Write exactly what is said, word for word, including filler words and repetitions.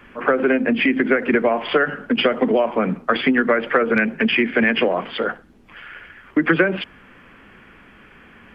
our President and Chief Executive Officer, and Chuck McLaughlin, our Senior Vice President and Chief Financial Officer. We present